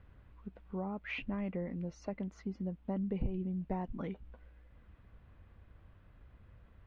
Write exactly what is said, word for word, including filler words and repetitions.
with Rob Schneider in the second season of Men Behaving Badly.